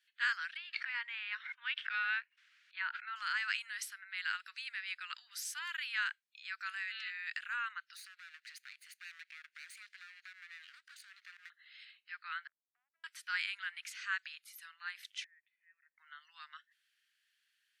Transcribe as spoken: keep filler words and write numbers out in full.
Täällä on Riikka ja Neija. Moikka! Ja me ollaan aivan innoissamme. Meillä alkoi viime viikolla uusi sarja, joka löytyy Raamattu-sovelluksesta itse tällä kertaa. Sieltä löytyy tämmöinen lukusuunnitelma, joka on tai englanniksi Habits, se on Life Church seurakunnan luoma